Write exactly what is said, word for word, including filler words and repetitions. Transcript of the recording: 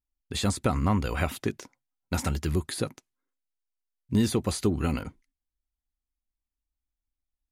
Det känns spännande och häftigt, nästan lite vuxet. Ni är så pass stora nu.